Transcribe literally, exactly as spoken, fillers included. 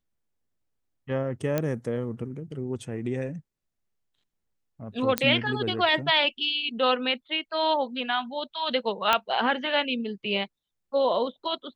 क्या क्या रहता है होटल का, तेरे को कुछ आइडिया है होटल का अप्रोक्सीमेटली तो देखो बजट का? ऐसा है कि डॉर्मेट्री तो होगी ना, वो तो देखो आप हर जगह नहीं मिलती है। तो उसको तो